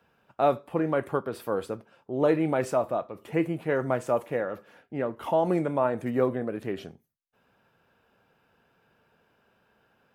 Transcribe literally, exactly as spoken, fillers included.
of putting my purpose first, of lighting myself up, of taking care of my self-care, of, you know, calming the mind through yoga and meditation.